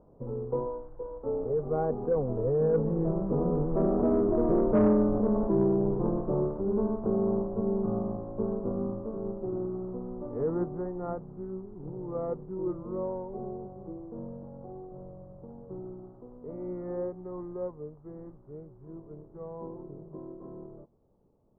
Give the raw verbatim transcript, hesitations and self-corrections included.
if I don't have you. Everything I do, I do it wrong. Ain't had no loving, babe, since you've been gone.